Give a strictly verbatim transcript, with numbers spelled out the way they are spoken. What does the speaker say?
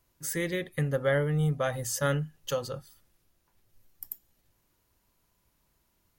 He was succeeded in the barony by his son Joseph.